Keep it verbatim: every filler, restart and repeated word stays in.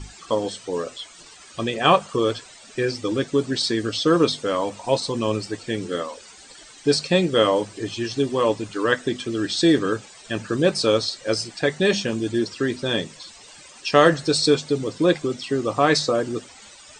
calls for it. On the output is the liquid receiver service valve, also known as the king valve. This king valve is usually welded directly to the receiver and permits us, as the technician, to do three things. Charge the system with liquid through the high side with